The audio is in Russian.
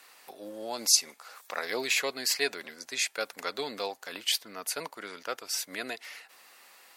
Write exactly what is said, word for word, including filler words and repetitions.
Уонсинг провел еще одно исследование. В две тысячи пятом году он дал количественную оценку результатов смены